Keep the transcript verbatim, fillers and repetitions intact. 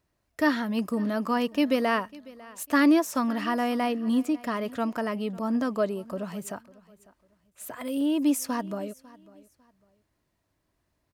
का हामी घुम्न गएकै बेला स्थानीय सङ्ग्रहालयलाई निजी कार्यक्रमका लागि बन्द गरिएको रहेछ। साह्रै बिस्वाद भयो।